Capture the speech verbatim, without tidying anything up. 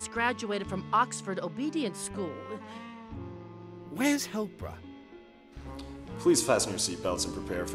graduated from Oxford Obedience School. Where's Helpra? Please fasten your seatbelts and prepare for